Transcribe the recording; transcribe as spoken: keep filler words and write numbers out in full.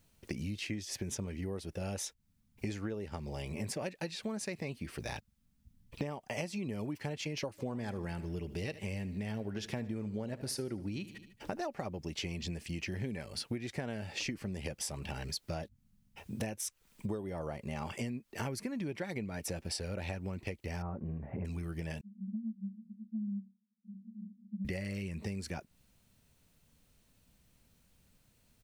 that you choose to spend some of yours with us is really humbling. And so I, I just want to say thank you for that. Now, as you know, we've kind of changed our format around a little bit, and now we're just kind of doing one episode a week. Uh, that'll probably change in the future. Who knows? We just kind of shoot from the hip sometimes, but that's where we are right now. And I was going to do a Dragon Bites episode. I had one picked out, and, and we were going to day, and things got